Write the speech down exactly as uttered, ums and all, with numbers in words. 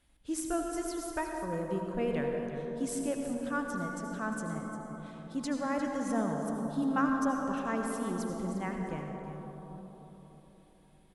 He spoke disrespectfully of the equator. He skipped from continent to continent. He derided the zones. He mopped up the high seas with his napkin.